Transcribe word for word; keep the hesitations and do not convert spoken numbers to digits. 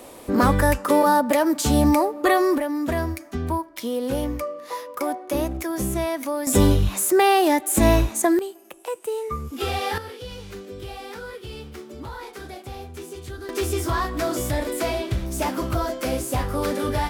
Mau-că cu abrămcimu, brâm, brâm, brâm, puchilim, cu tetu se vozi, smejat se za mig edin. Georgi, Georgi, moje tu dete, ti si čudo, ti si zlatno srce, sjaku kote, sjaku druga